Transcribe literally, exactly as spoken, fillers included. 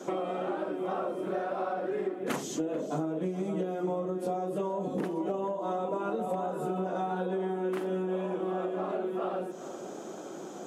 علی مرتضی هولا ابوالفضل علی